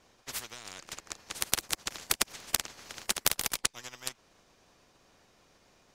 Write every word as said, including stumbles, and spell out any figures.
So for that, I'm going to make